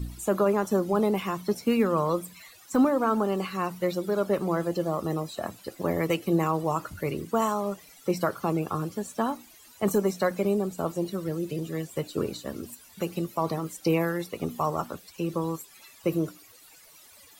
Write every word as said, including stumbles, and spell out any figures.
So going on to one and a half to two year olds, somewhere around one and a half, there's a little bit more of a developmental shift where they can now walk pretty well. They start climbing onto stuff. And so they start getting themselves into really dangerous situations. They can fall down stairs. They can fall off of tables. They can